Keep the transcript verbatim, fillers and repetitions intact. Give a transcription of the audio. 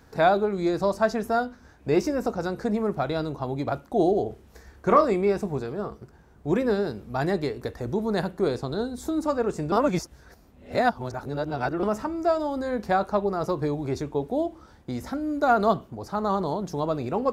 대학을 위해서 사실상 내신에서 가장 큰 힘을 발휘하는 과목이 맞고, 그런 의미에서 보자면 우리는 만약에 그러니까 대부분의 학교에서는 순서대로 진도하면 삼 단원을 개학하고 나서 배우고 계실 거고, 이 삼 단원, 뭐 사 단원, 중화반응 이런 것